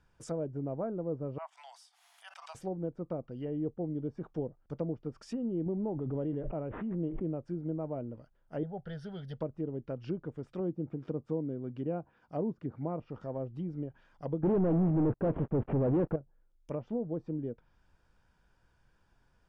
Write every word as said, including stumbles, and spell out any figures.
голосовать за Навального, зажав нос. Это дословная цитата, я ее помню до сих пор, потому что с Ксенией мы много говорили о расизме и нацизме Навального, о его призывах депортировать таджиков и строить инфильтрационные лагеря, о русских маршах, о вождизме, об игре на низменных качествах человека. Прошло восемь лет.